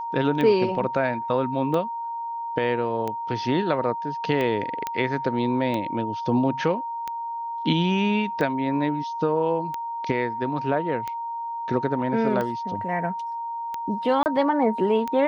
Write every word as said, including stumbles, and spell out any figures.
es lo único que Sí, importa en todo el mundo. Pero pues sí, la verdad es que ese también me, me gustó mucho. Y también he visto que es Demon Slayer. Creo que también esa mm, la he sí, visto. claro. Yo, Demon Slayer.